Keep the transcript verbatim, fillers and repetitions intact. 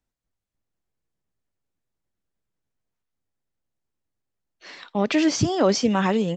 哦，这是新游戏吗？还是已经